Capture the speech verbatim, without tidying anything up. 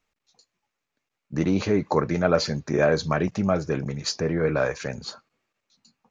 Dirige y coordina las entidades marítimas del Ministerio de la Defensa.